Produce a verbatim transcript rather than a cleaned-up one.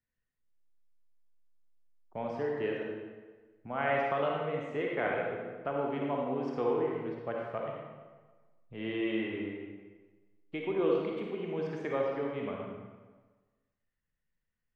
Com certeza. Mas falando em vencer, cara, eu tava ouvindo uma música hoje no Spotify e fiquei curioso, que tipo de música você gosta de ouvir, mano?